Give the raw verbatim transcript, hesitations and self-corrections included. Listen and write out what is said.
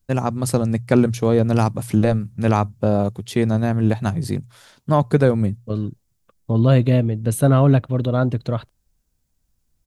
نلعب مثلا، نتكلم شوية، نلعب أفلام، نلعب آه، كوتشينة، نعمل اللي احنا عايزينه. نقعد كده يومين. وال... والله جامد، بس انا هقول لك برضو انا عندي اقتراح